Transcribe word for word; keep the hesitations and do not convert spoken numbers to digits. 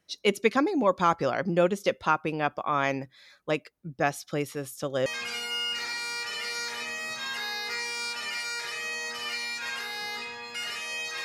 It's becoming more popular. I've noticed it popping up on like best places to live.